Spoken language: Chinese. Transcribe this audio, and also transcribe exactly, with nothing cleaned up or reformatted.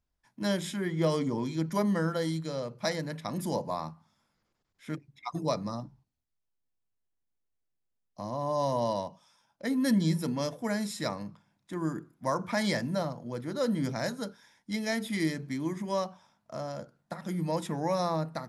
那是要有一个专门儿的一个攀岩的场所吧？是场馆吗？哦，哎，那你怎么忽然想就是玩儿攀岩呢？我觉得女孩子应该去，比如说呃，打个羽毛球儿啊，打